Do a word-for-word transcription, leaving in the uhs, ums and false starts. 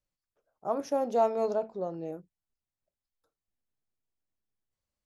Ama şu an cami olarak kullanılıyor.